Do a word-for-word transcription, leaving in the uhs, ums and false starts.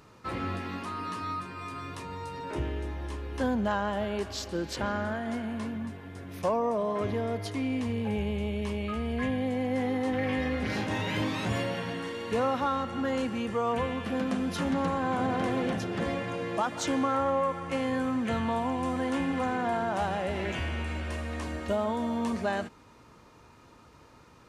The night's the time for all your tears. Your heart may be broken tonight, but tomorrow in the morning light, don't let